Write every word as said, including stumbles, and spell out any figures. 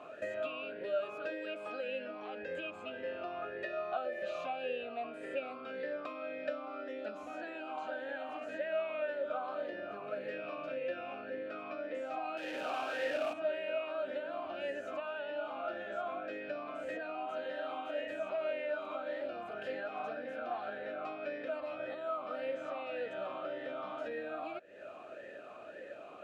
Ski was whistling a ditty of shame and sin, and soon turned his sail by the wind. Sometimes he sailed away the stars, sometimes he sailed by the captain's mind, but it always sailed on to you.